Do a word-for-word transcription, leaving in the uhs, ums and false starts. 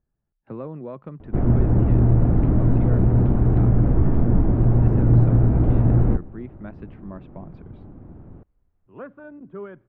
Hello and welcome to the Quiz Kids from O T R dot com. This episode will begin after a brief message from our sponsors. Listen to it